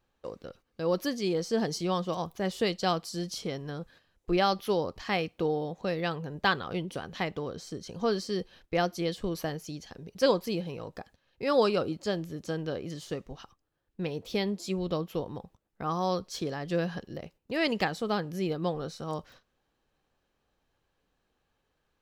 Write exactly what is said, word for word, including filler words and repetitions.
有的。对，我自己也是很希望说，哦，在睡觉之前呢，不要做太多会让可能大脑运转太多的事情，或者是不要接触 三 C 产品。这个我自己很有感，因为我有一阵子真的一直睡不好，每天几乎都做梦，然后起来就会很累，因为你感受到你自己的梦的时候，